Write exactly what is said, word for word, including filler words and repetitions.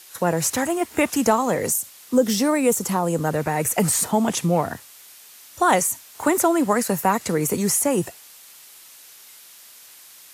sweater starting at fifty dollars, luxurious Italian leather bags, and so much more. Plus, Quince only works with factories that use safe,